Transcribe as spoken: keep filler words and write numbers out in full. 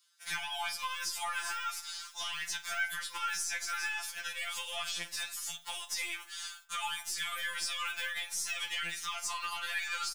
Cowboys minus four and a half. Lions and Packers minus six and a half. And then you have the Washington football team going to Arizona. They're getting seven. You have any thoughts on, on any of those?